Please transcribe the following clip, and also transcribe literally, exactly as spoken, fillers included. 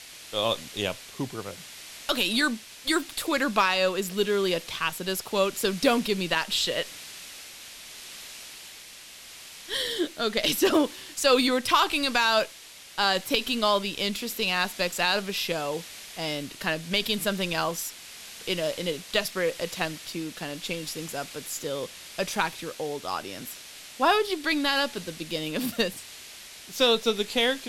Uh, yeah, Hooperman. Okay, your your Twitter bio is literally a Tacitus quote, so don't give me that shit. Okay, so so you were talking about uh, taking all the interesting aspects out of a show and kind of making something else in a in a desperate attempt to kind of change things up, but still attract your old audience. Why would you bring that up at the beginning of this? So, so the character,